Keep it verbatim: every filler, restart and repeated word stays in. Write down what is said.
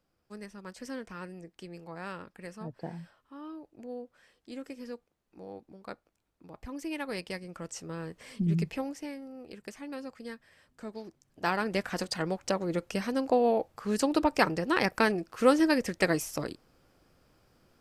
부분에서만 최선을 다하는 느낌인 거야. 그래서 맞아. 아, 뭐 이렇게 계속 뭐 뭔가 뭐 평생이라고 얘기하긴 그렇지만 이렇게 음, 평생 이렇게 살면서 그냥 결국 나랑 내 가족 잘 먹자고 이렇게 하는 거 그 정도밖에 안 되나? 약간 그런 생각이 들 때가 있어.